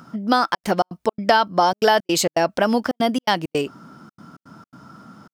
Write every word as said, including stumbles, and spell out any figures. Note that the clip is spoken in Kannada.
ಪದ್ಮಾ ಅಥವಾ ಪೊಡ್ಡಾ ಬಾಂಗ್ಲಾದೇಶದ ಪ್ರಮುಖ ನದಿಯಾಗಿದೆ.